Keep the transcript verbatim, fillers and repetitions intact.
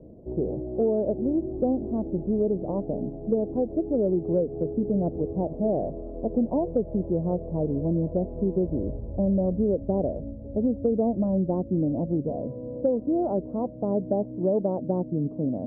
or at least don't have to do it as often. They're particularly great for keeping up with pet hair, but can also keep your house tidy when you're just too busy, and they'll do it better, because they don't mind vacuuming every day. So here are top five best robot vacuum cleaner.